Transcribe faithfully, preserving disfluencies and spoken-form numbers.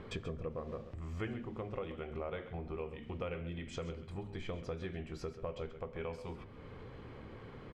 czy kontrabanda. W wyniku kontroli węglarek mundurowi udaremnili przemyt dwa tysiące dziewięćset paczek papierosów